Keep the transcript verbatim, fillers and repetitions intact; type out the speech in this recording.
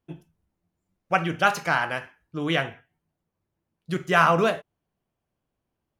วันหยุดราชการนะรู้ยังหยุดยาวด้วย